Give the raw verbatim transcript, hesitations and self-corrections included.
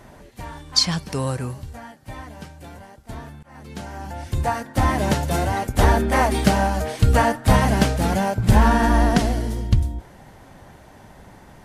Te adoro.